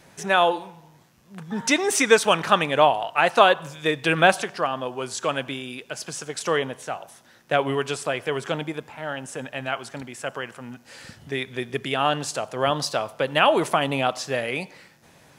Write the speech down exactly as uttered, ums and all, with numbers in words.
Now, didn't see this one coming at all. I thought the domestic drama was going to be a specific story in itself. That we were just like, there was going to be the parents and, and that was going to be separated from the, the, the beyond stuff, the realm stuff. But now we're finding out today